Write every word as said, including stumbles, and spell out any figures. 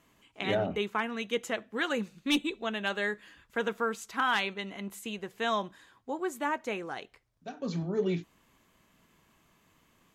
And yeah. they finally get to really meet one another for the first time and, and see the film. What was that day like? That was really